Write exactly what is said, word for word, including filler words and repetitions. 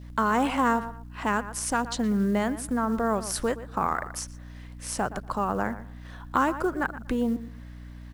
I have had such an immense number of sweethearts, said the caller. I could not be